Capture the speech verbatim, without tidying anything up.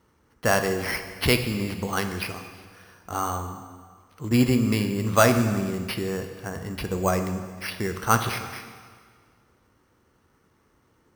that is taking these blinders off, um, leading me, inviting me into, uh, into the widening sphere of consciousness.